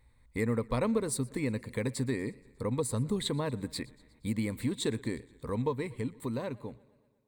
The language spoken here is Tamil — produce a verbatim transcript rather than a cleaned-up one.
என்னோட பரம்பரை சொத்து எனக்கு கிடைச்சது ரொம்ப சந்தோஷமா இருந்துச்சு. இது என் ஃபியூச்சருக்கு ரொம்பவே ஹெல்ப்ஃபுல்லா இருக்கும்.